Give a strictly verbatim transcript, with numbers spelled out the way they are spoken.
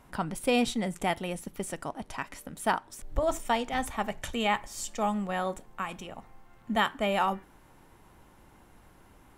conversation as deadly as the physical attacks themselves. Both fighters have a clear, strong-willed ideal, that they are